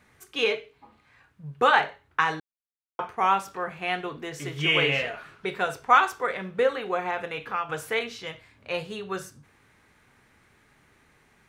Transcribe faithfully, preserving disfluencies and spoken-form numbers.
skit, but I love how Prosper handled this situation. Yeah. Because Prosper and Billy were having a conversation, and he was